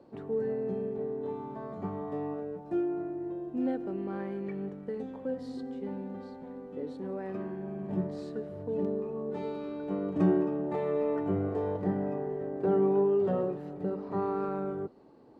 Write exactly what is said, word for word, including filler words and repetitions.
Never mind their questions, there's no answer for. The role of the heart.